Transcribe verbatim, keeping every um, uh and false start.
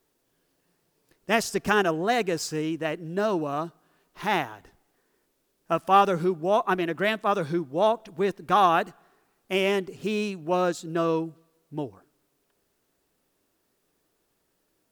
That's the kind of legacy that Noah had. A father who walked, I mean, a grandfather who walked with God, and he was no more.